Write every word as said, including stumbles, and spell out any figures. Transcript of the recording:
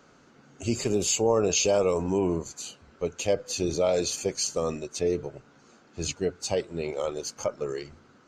He could have sworn a shadow moved, but kept his eyes fixed on the table, his grip tightening on his cutlery.